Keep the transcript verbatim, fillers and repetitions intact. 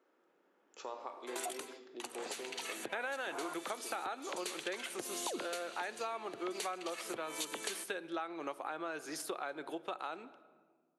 Nein, nein, nein, du, du kommst da an und, und denkst, das ist äh, einsam und irgendwann läufst du da so die Küste entlang und auf einmal siehst du eine Gruppe an,